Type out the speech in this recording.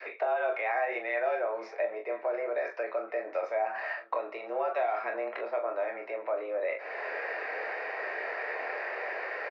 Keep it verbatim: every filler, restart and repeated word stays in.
Todo lo que haga dinero lo uso en mi tiempo libre, estoy contento, o sea, continúo trabajando incluso cuando es mi tiempo libre.